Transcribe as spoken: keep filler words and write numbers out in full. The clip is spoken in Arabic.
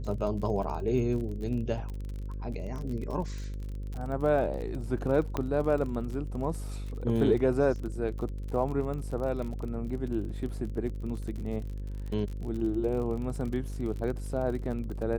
نقعد بقى ندور عليه وننده، حاجة يعني قرف. انا بقى الذكريات كلها بقى لما نزلت مصر في مم. الاجازات بالذات كنت عمري ما انسى بقى لما كنا بنجيب الشيبس البريك بنص جنيه مم. وال- ومثلا بيبسي والحاجات الساعة دي كانت بتلاتة